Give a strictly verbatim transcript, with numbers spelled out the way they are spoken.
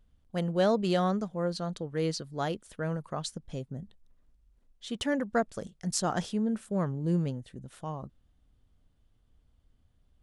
when well beyond the horizontal rays of light thrown across the pavement, she turned abruptly and saw a human form looming through the fog.